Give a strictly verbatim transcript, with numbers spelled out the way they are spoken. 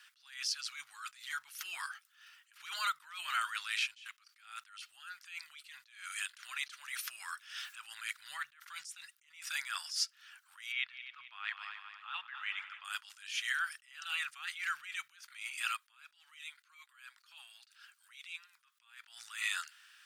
place as we were the year before. If we want to grow in our relationship with God, there's one thing we can do in twenty twenty-four that will make more difference than anything else. Read the Bible. I'll be reading the Bible this year, and I invite you to read it with me in a Bible reading program called Reading the Bible Land.